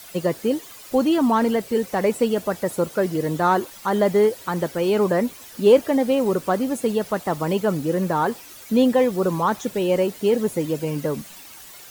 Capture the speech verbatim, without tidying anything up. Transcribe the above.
வணிகத்தில் புதிய மாநிலத்தில் தடை செய்யப்பட்ட சொற்கள் இருந்தால் அல்லது அந்த பெயருடன் ஏற்கனவே ஒரு பதிவு செய்யப்பட்ட வணிகம் இருந்தால் நீங்கள் ஒரு மாற்று பெயரை தேர்வு செய்ய வேண்டும்.